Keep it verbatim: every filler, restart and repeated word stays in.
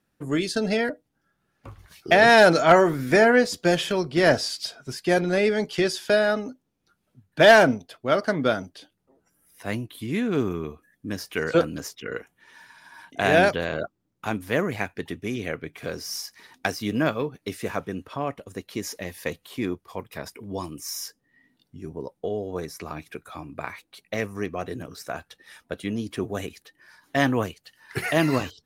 reason here. And our very special guest, the Scandinavian Kiss fan, Bent. Welcome, Bent. Thank you, Mister So, and Mister And yeah. uh, I'm very happy to be here because, as you know, if you have been part of the Kiss F A Q podcast once, you will always like to come back. Everybody knows that, but you need to wait and wait and wait